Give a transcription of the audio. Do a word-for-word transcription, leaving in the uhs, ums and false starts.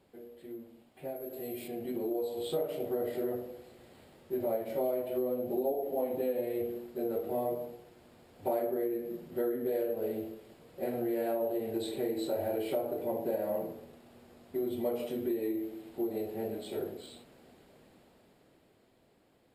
To cavitation due to loss of suction pressure. If I tried to run below point A, then the pump vibrated very badly, and in reality, in this case, I had to shut the pump down. It was much too big for the intended service.